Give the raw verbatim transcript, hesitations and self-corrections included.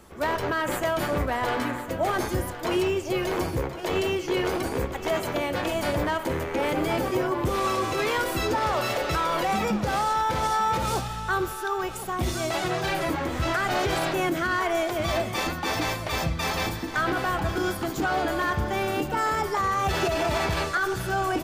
Wrap myself around you, want to squeeze you, please you, I just can't get enough. And if you move real slow, I'll let it go. I'm so excited, I just can't hide it. I'm about to lose control and I think I like it. I'm so excited.